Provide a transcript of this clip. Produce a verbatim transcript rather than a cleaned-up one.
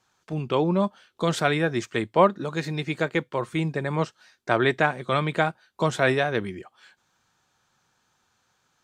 punto uno con salida DisplayPort, lo que significa que por fin tenemos tableta económica con salida de vídeo.